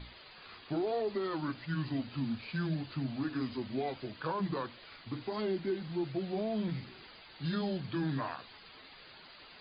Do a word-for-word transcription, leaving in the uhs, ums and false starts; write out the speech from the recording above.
For all their refusal to hew to rigors of lawful conduct, the Fire Daedra belong here. You do not.